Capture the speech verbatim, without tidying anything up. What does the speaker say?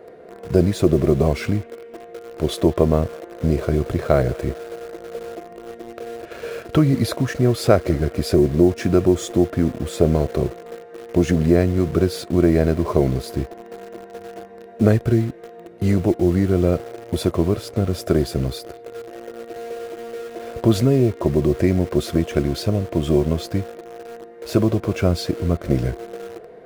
da niso dobrodošli, postopoma nehajo prihajati. To je izkušnja vsakega, ki se odloči, da bo vstopil v samoto, po življenju brez urejene duhovnosti. Najprej jih bo ovirala vsakovrstna raztresenost. Pozneje, ko bodo temu posvečali vse manj pozornosti, se bodo počasi umaknile.